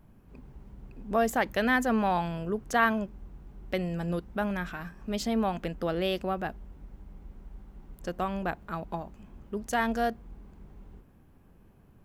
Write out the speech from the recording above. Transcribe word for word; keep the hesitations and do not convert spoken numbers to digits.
บริษัทก็น่าจะมองลูกจ้างเป็นมนุษย์บ้างนะคะไม่ใช่มองเป็นตัวเลขว่าแบบจะต้องแบบเอาออกลูกจ้างก็